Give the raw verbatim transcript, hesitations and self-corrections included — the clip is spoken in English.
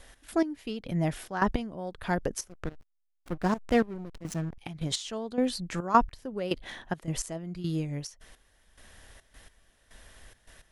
Shuffling feet in their flapping old carpet slippers forgot their rheumatism, and his shoulders dropped the weight of their seventy years.